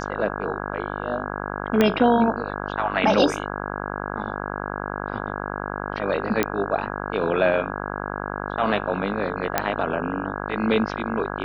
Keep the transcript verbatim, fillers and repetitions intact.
sẽ là kiểu mấy uh, retro những người sau này nổi. Như vậy thì hơi cũ quá, kiểu là sau này có mấy người người ta hay bảo là lên mainstream nổi tiếng